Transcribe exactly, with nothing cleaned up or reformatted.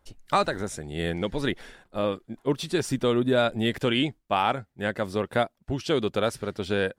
Ale tak zase nie. No pozri, uh, určite si to ľudia, niektorí, pár, nejaká vzorka, púšťajú doteraz, pretože